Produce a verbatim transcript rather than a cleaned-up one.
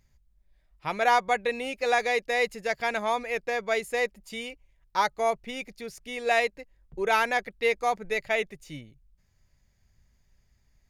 हमरा बड्ड नीक लगैत अछि जखन हम एतय बैसैत छी आ कॉफीक चुस्की लैत उड़ानक टेक ऑफ देखैत छी।